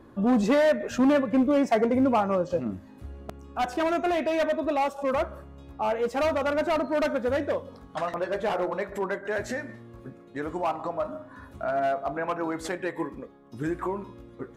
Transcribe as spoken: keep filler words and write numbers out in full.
বুঝে শুনে কিন্তু এই সাইকেলটা কিন্তু বানানো হয়েছে। আজকে আমাদের তাহলে এটাই আপাতত লাস্ট প্রোডাক্ট, আর এছাড়াও দাদার কাছে আরো প্রোডাক্ট আছে তাই তো? আমাদের কাছে আরো অনেক প্রোডাক্ট আছে যেরকম আনকমন। আপনি আমাদের ওয়েবসাইটে ভিজিট করুন,